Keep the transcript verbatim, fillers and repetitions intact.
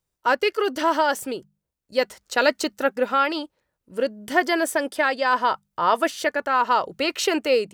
अतिक्रुद्धः अस्मि यत् चलच्चित्रगृहाणि वृद्धजनसङ्ख्यायाः आवश्यकताः उपेक्ष्यन्ते इति।